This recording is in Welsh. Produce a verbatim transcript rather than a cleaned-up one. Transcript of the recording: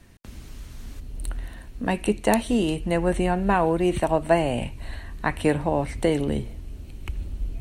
Mae gyda hi newyddion mawr iddo fe ac i'r holl deulu.